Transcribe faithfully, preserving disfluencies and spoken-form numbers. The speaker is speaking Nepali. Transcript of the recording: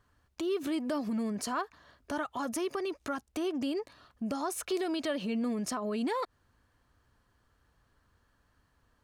कति वृद्ध हुनुहुन्छ तर अझै पनि प्रत्येक दिन दस किलोमिटर हिँड्नुहुन्छ होइन?